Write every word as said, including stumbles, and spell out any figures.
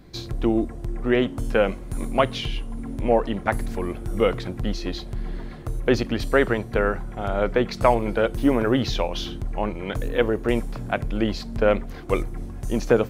To create uh, much more impactful works and pieces, basically spray printer uh, takes down the human resource on every print at least, uh, well, instead of